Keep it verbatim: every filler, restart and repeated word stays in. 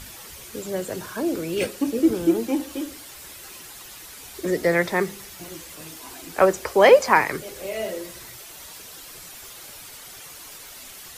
Susan says, I'm hungry. Mm-hmm. Is it dinner time? It is playtime. Oh, it's playtime. It is.